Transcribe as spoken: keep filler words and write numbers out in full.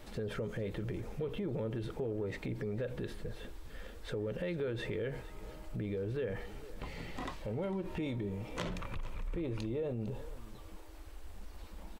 distance from A to B. What you want is always keeping that distance. So when A goes here, B goes there. And where would P be? P is the end.